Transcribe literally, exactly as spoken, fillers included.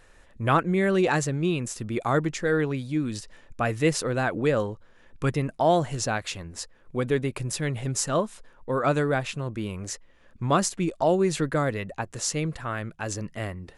not merely as a means to be arbitrarily used by this or that will, but in all his actions, whether they concern himself or other rational beings, must be always regarded at the same time as an end.